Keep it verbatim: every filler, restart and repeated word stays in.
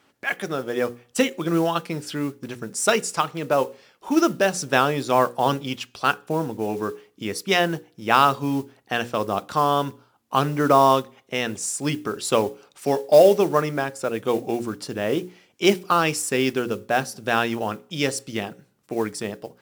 Back in the video. Today we're going to be walking through the different sites, talking about who the best values are on each platform. We'll go over E S P N, Yahoo, N F L dot com, Underdog, and Sleeper. So for all the running backs that I go over today, if I say they're the best value on E S P N, for example,